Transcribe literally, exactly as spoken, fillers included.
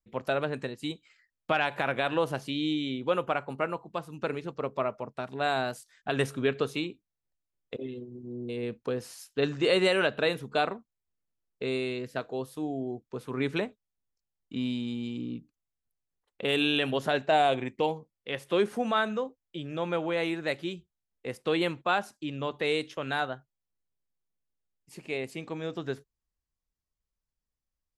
portarlas entre sí. Para cargarlos así, bueno, para comprar no ocupas un permiso, pero para portarlas al descubierto sí. Eh, pues el, di- el diario la trae en su carro, eh, sacó su, pues su rifle y él en voz alta gritó, estoy fumando y no me voy a ir de aquí. Estoy en paz y no te he hecho nada. Dice que cinco minutos después